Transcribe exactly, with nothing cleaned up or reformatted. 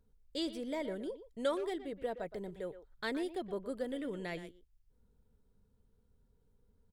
ఈ జిల్లాలోని నోంగల్బిబ్రా పట్టణంలో అనేక బొగ్గు గనులు ఉన్నాయి.